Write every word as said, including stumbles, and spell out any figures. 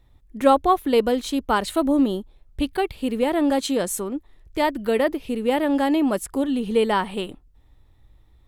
Drop of लेबलची पार्श्वभूमी फिकट हिरव्या रंगाची असून त्यात गडद हिरव्या रंगाने मजकूर लिहिलेला आहे.